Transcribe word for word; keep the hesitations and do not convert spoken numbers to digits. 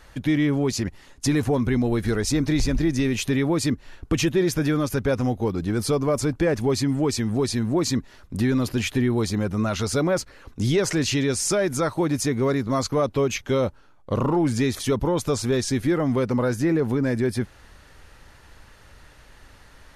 четыре восемь. Телефон прямого эфира семь три семь три девять четыре восемь по четыреста девяносто пятому коду. девятьсот двадцать пять восемьдесят восемь восемьдесят восемь девяносто четыре восемь. Это наш СМС. Если через сайт заходите, говорит москва точка ру, здесь все просто. Связь с эфиром. В этом разделе вы найдете...